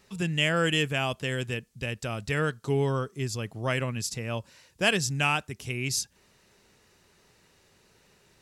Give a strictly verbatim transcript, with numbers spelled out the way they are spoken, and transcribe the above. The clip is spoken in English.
the narrative out there that that uh, Derek Gore is like right on his tail. That is not the case.